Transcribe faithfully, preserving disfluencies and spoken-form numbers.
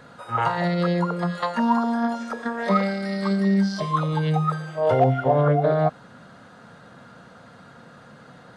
I'm crazy over the